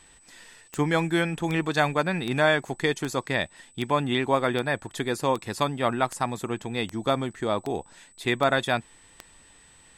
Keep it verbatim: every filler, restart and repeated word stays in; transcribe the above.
조명균 통일부 장관은 이날 국회에 출석해 이번 일과 관련해 북측에서 개선 연락 사무소를 통해 유감을 표하고 재발하지 않